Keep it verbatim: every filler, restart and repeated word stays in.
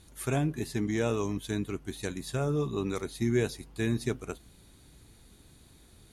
Frank es enviado a un centro especializado donde recibe asistencia para